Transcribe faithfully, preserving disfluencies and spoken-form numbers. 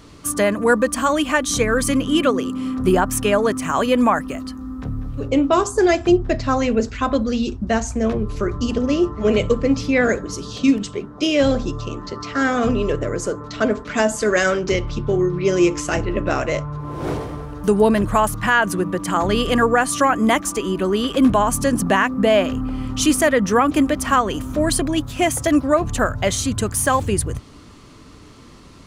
where Batali had shares in Eataly, the upscale Italian market. In Boston, I think Batali was probably best known for Eataly. When it opened here, it was a huge, big deal. He came to town. You know, there was a ton of press around it. People were really excited about it. The woman crossed paths with Batali in a restaurant next to Eataly in Boston's Back Bay. She said a drunken Batali forcibly kissed and groped her as she took selfies with